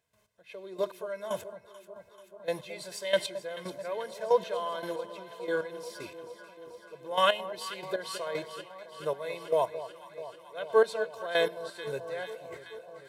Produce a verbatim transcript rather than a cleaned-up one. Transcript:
Or shall we look for another? And Jesus answered them, go and tell John what you hear and see. The blind receive their sight, and the lame walk. Lepers are cleansed, and the deaf hear.